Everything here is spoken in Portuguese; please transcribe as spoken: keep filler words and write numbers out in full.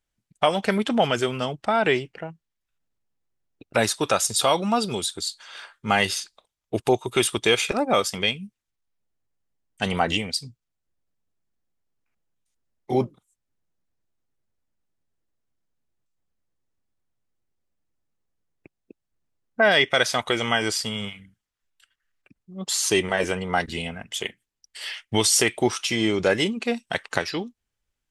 Falam que é muito bom, mas eu não parei pra, pra escutar, assim, só algumas músicas. Mas o pouco que eu escutei eu achei legal, assim, bem animadinho, assim. O... É, e parece uma coisa mais assim, não sei, mais animadinha, né? Não sei. Você curtiu da Lineker, a Caju?